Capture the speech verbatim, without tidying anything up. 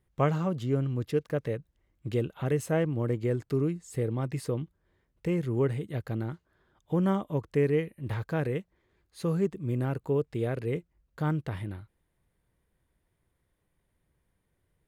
ᱯᱟᱲᱦᱟᱣ ᱡᱤᱭᱚᱱ ᱢᱩᱪᱟᱹᱫ ᱠᱟᱛᱮᱫ ᱜᱮᱞᱟᱨᱮᱥᱟᱭ ᱢᱚᱲᱮᱜᱮᱞ ᱛᱩᱨᱩᱭ ᱥᱮᱨᱢᱟ ᱫᱤᱥᱚᱢ ᱛᱮᱭ ᱨᱩᱣᱟᱹᱲ ᱦᱮᱡ ᱟᱠᱟᱱᱟ ᱾ ᱚᱱᱟ ᱚᱠᱛᱮ ᱨᱮ ᱰᱷᱟᱠᱟ ᱨᱮ ᱥᱚᱦᱤᱫ ᱢᱤᱱᱟᱨ ᱠᱚ ᱛᱮᱭᱟᱨ ᱨᱮ ᱠᱟᱱ ᱛᱟᱦᱮᱱᱟ ᱾